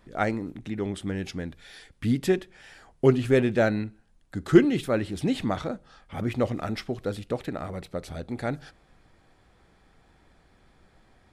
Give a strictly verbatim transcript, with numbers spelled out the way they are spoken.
Eingliederungsmanagement bietet und ich werde dann gekündigt, weil ich es nicht mache, habe ich noch einen Anspruch, dass ich doch den Arbeitsplatz halten kann.